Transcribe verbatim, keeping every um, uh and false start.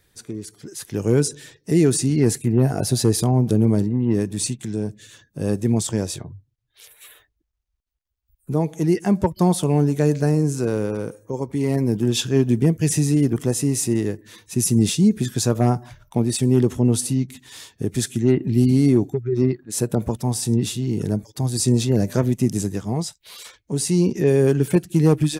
scléreuse et aussi est-ce qu'il y a association d'anomalies du cycle euh, des menstruations. Donc, il est important, selon les guidelines euh, européennes de l'H R E, de bien préciser et de classer ces, ces synéchies, puisque ça va conditionner le pronostic, euh, puisqu'il est lié ou corrélé cette importance synéchie, l'importance de synéchie à la gravité des adhérences. Aussi, euh, le fait qu'il y a plusieurs